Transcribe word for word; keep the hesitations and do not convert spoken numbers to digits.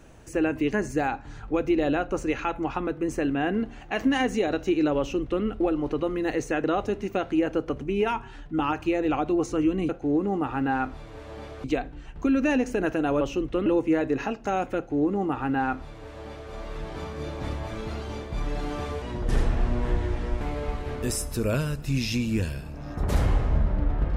السلام في غزة. ودلالات تصريحات محمد بن سلمان أثناء زيارته إلى واشنطن والمتضمنة استعدادات اتفاقيات التطبيع مع كيان العدو الصهيوني فكونوا معنا. كل ذلك سنتناول واشنطن له في هذه الحلقة، فكونوا معنا. استراتيجيات